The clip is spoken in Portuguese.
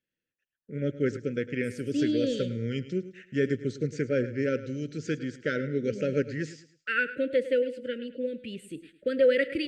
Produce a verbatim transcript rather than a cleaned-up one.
Uma coisa quando é criança você gosta Sim. muito, e aí depois quando você vai ver adulto, você diz, caramba, eu gostava disso. Aconteceu isso pra mim com One Piece. Quando eu era criança,